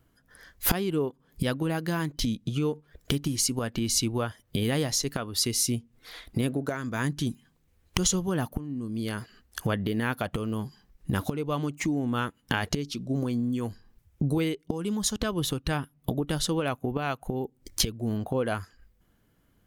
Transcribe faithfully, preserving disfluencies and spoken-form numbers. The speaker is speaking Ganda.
Fayiro yagulaga nti yo tetiisibwatiisibwa era yaseka busesi n'egugamba nti tosobola kunnumya wadde n'akatono, nakolebwa mu kyuma ate ekigumu ennyo. Gwe oli musota busota ogutasobola kubaako kye gunkola.